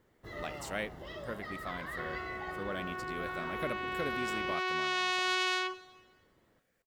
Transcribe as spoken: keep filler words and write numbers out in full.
lights, right? Perfectly fine for, for what I need to do with them. I could have could have easily bought them on Amazon.